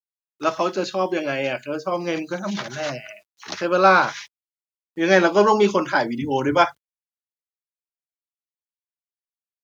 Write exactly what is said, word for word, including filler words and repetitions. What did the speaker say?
แล้วเขาจะชอบยังไงอ่ะเขาชอบไงมันก็ทำเหมือนแหละใช่ปะล่ะยังไงเราก็ต้องมีคนถ่ายวิดีโอด้วยป่ะ